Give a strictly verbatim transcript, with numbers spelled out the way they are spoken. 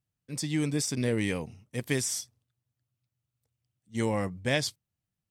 into you in this scenario. If it's your best